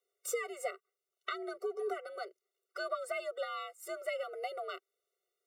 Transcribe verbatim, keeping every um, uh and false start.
थियारि जा आं नोंखौ बुंखादोंमोन गोबाव जायोब्ला जों जायगा मोननाय नङा